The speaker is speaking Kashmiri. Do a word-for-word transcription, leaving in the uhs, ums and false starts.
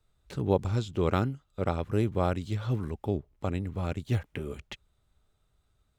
تہٕ وباہس دوران راورٲوۍ واریاہو لوٗکو پنٕنۍ واریاہ ٹٲٹھۍ۔